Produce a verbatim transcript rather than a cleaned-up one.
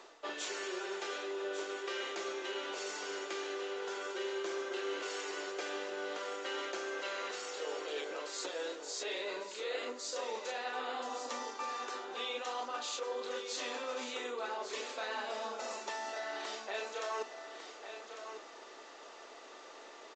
Sinking so down, lean on my shoulder, to you I'll be found. And darling,